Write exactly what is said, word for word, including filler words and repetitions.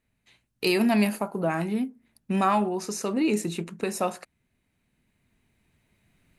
Eu, na minha faculdade, mal ouço sobre isso. Tipo, o pessoal fica